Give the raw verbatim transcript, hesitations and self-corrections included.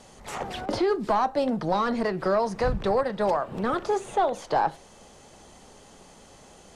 Two bopping, blonde-headed girls go door to door, not to sell stuff,